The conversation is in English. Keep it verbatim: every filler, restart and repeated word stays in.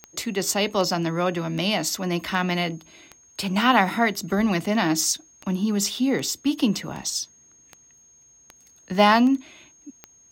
two disciples on the road to Emmaus when they commented, "Did not our hearts burn within us when he was here speaking to us?" Then,